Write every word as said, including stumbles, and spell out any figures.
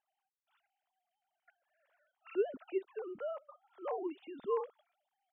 Детский стендап. Новый сезон.